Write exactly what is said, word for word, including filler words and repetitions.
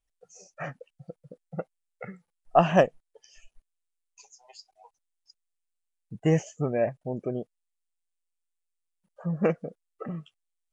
はい。ですね、ほんとに。